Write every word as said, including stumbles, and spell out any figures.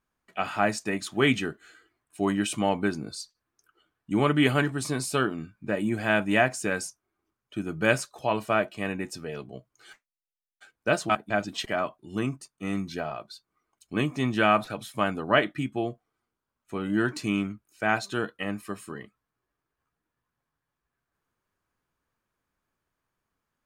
a high stakes wager for your small business. You want to be one hundred percent certain that you have the access to the best qualified candidates available. That's why you have to check out LinkedIn Jobs. LinkedIn Jobs helps find the right people for your team faster and for free.